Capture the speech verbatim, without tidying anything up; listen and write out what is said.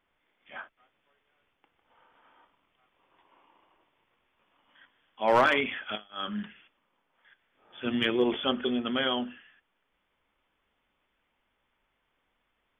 Yeah. All right. Um, send me a little something in the mail.